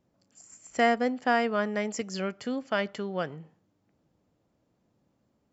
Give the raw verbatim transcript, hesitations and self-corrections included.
seven five one nine six zero two five two one